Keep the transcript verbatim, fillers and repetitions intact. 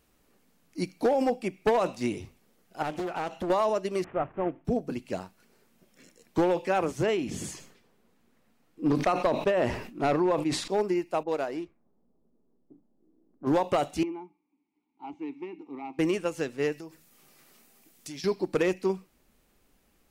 E como que pode a atual administração pública colocar zeis no Tatuapé, na rua Visconde de Itaboraí, Rua Platina, Azevedo, Avenida Azevedo, Tijuco Preto,